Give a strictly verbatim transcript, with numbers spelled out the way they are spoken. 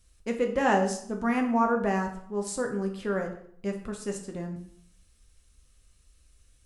If it does, the bran water bath will certainly cure it if persisted in.